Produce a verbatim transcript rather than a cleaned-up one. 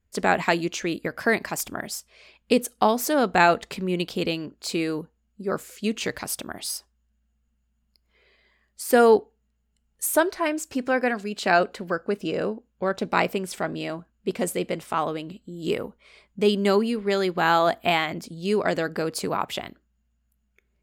about how you treat your current customers. It's also about communicating to your future customers. So sometimes people are going to reach out to work with you or to buy things from you because they've been following you. They know you really well and you are their go-to option.